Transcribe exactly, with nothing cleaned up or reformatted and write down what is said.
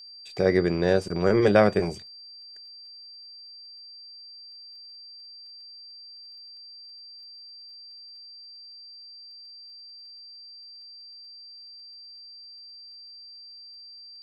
مش تعجب الناس، المهم اللعبة تنزل.